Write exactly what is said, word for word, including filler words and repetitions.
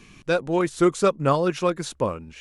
That boy soaks up knowledge like a sponge.